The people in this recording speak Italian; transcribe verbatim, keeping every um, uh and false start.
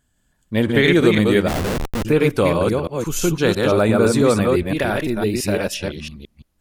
Nel periodo medievale il territorio fu soggetto alla invasione dei pirati e dei saraceni.